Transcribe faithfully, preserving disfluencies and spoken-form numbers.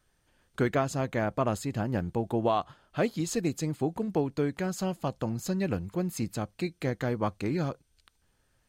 據加沙嘅巴勒斯坦人報告話，喺以色列政府公布對加沙發動新一輪軍事襲擊嘅計劃幾日，